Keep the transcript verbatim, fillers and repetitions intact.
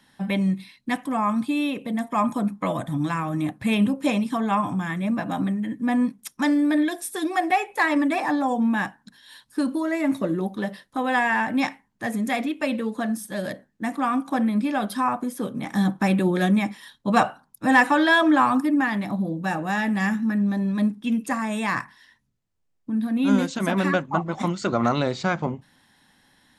เป็นนักร้องที่เป็นนักร้องคนโปรดของเราเนี่ยเพลงทุกเพลงที่เขาร้องออกมาเนี่ยแบบว่ามันมันมันมันลึกซึ้งมันได้ใจมันได้อารมณ์อ่ะคือพูดแล้วยังขนลุกเลยพอเวลาเนี่ยตัดสินใจที่ไปดูคอนเสิร์ตนักร้องคนหนึ่งที่เราชอบที่สุดเนี่ยเออไปดูแล้วเนี่ยโอ้แบบเวลาเขาเริ่มร้องขึ้นมาเนี่ยโอ้โหแบบว่านะมันมันมันกินใจอ่ะคุณโทนี่เออนึกใช่ไหมมันสภาพออกไหม เป็นมันเป็นความรู้สึกแบบนั้นเลยใช่ผม